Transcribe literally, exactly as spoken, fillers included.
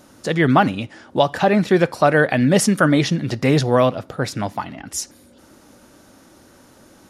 of your money while cutting through the clutter and misinformation in today's world of personal finance.